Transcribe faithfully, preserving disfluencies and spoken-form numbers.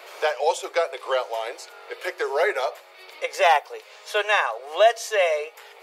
that also got into grout lines. It picked it right up. Exactly. So now, let's say